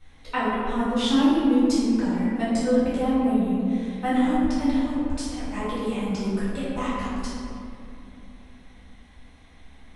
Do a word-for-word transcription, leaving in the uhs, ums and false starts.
out upon the shiny new tin gutter until it began raining, and hoped and hoped that Raggedy Andy could get back up to